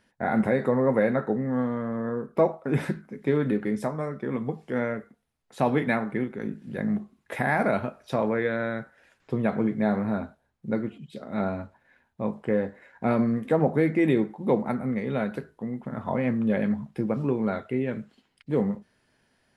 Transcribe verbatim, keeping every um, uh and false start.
À, anh thấy con nó có vẻ nó cũng ờ, tốt kiểu điều kiện sống nó kiểu là mức ờ, so với Việt Nam kiểu, kiểu dạng khá rồi hả? So với ờ, thu nhập ở Việt Nam nữa ha. Nó cứ- à, ok. Ờm, có một cái cái điều cuối cùng anh anh nghĩ là chắc cũng phải hỏi em, nhờ em tư vấn luôn là cái ví dụ